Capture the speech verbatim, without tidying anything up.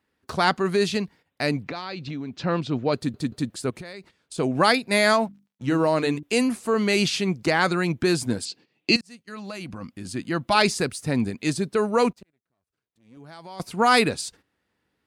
Clapper Vision and guide you in terms of what to do, okay? So right now, you're on an information gathering business. Is it your labrum? Is it your biceps tendon? Is it the rotator cuff? Do you have arthritis?